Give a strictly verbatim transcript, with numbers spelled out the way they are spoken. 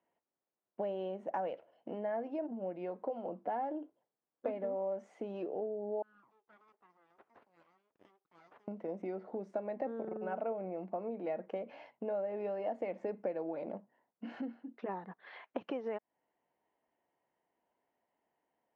Pues, a ver, nadie murió como tal, Ujú. pero sí hubo intensivos justamente por una Mm, reunión familiar que no debió de hacerse, pero bueno. claro. Es que llega